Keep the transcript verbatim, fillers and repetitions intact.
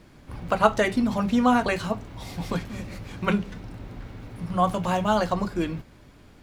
ประทับใจที่นอนพี่มากเลยครับมันนอนสบายมากเลยครับเมื่อคืน